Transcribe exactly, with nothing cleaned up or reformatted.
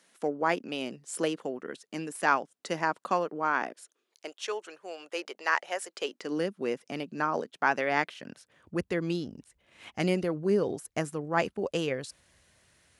for white men, slaveholders in the South, to have colored wives and children whom they did not hesitate to live with and acknowledge by their actions, with their means, and in their wills as the rightful heirs